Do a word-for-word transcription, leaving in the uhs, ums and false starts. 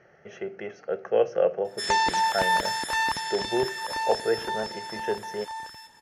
initiatives across uh, properties in China to boost operational efficiency